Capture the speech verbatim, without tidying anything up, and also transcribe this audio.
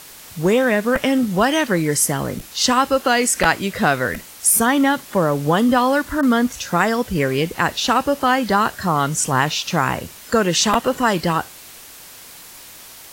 Wherever and whatever you're selling, Shopify's got you covered. Sign up for a one dollar per month trial period at shopify.com slash try. Go to Shopify.